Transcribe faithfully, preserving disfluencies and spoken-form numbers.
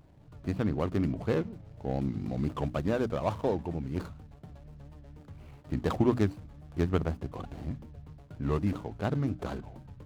Piensan igual que mi mujer, como mi compañera de trabajo o como mi hija. Y te juro que es, que es verdad este corte, ¿eh? Lo dijo Carmen Calvo.